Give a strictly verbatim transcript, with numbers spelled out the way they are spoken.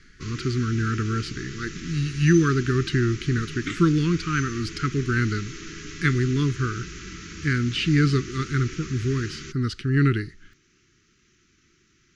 autism or neurodiversity. Like, you are the go-to keynote speaker. For a long time, it was Temple Grandin, and we love her. And she is a, a, an important voice in this community.